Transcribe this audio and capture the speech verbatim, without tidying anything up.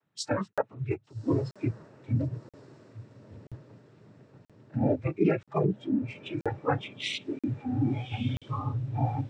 Popielewką musi zapłacić